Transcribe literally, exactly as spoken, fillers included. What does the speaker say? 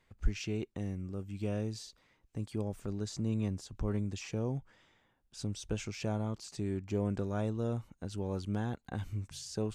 Appreciate and love you guys. Thank you all for listening and supporting the show. Some special shout outs to Joe and Delilah, as well as Matt. I'm so